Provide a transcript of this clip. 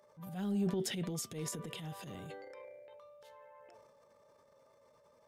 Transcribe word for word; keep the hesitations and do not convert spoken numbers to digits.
valuable table space at the cafe.